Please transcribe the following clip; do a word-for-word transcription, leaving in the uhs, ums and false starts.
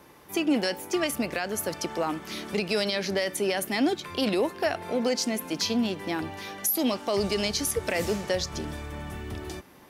достигнет двадцати восьми градусов тепла. В регионе ожидается ясная ночь и легкая облачность в течение дня. В Сумах полуденные часы пройдут дожди.